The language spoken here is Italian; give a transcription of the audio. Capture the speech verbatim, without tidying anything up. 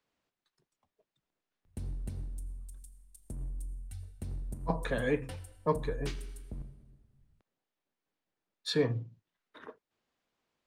Ok, ok, sì.